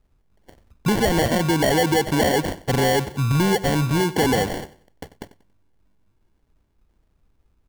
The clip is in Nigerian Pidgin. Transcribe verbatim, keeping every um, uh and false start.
Look at add another flash, red, blue and blue color.